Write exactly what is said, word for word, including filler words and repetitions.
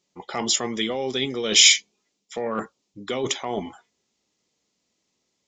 comes from the Old English for "goat home".